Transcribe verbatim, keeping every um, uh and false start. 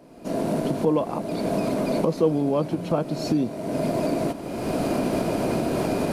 to follow up. Also, we want to try to see